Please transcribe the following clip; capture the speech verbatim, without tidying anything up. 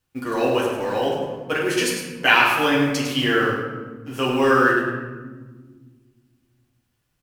girl with world, but it was just baffling to hear the word